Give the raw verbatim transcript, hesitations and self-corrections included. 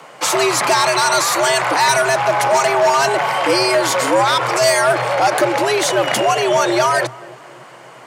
He's got it on a slant pattern at the twenty-one. He is dropped there. A completion of twenty-one yards.